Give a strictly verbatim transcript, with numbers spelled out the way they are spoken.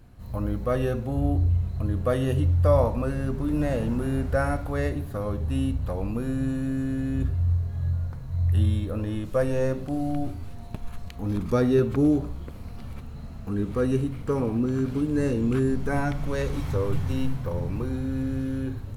On est baillé beau, on est baillé hito, me buine, me da que iso di to me. Et on est baillé beau, on est baillé beau, on est baillé hito, me buine, me da que iso di to me.